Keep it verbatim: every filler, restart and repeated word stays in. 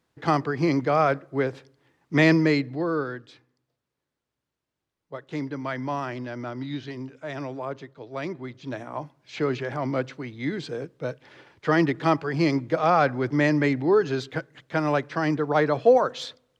comprehend God with man-made words, what came to my mind, and I'm using analogical language now, shows you how much we use it, but trying to comprehend God with man-made words is kind of like trying to ride a horse.